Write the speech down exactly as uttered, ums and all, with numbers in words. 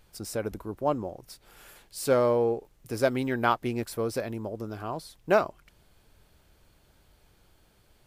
instead of the group one molds. So does that mean you're not being exposed to any mold in the house? No.